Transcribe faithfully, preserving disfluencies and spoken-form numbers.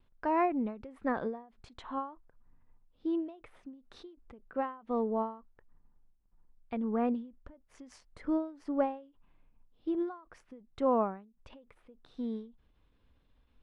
gardener does not love to talk. He makes me keep the gravel walk. And when he puts his tools away, he locks the door and takes the key.